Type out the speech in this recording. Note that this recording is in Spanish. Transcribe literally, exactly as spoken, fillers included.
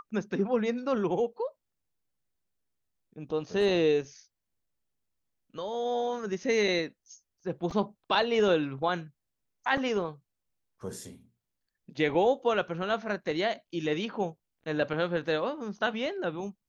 ¿Me estoy volviendo loco? Entonces... No, dice... Se puso pálido el Juan. Pálido. Pues sí. Llegó por la persona de la ferretería y le dijo... La persona de la ferretería, oh, está bien, la veo